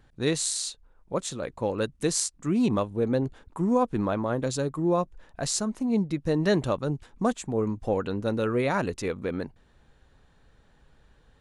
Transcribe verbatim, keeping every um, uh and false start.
This, what shall I call it, this dream of women grew up in my mind as I grew up as something independent of and much more important than the reality of women.